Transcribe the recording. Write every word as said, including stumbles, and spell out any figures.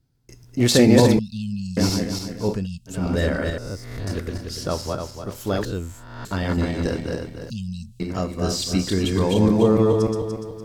You're saying multiple avenues yeah, open up from there. That's kind of a self-reflexive irony of the speaker's role in the world.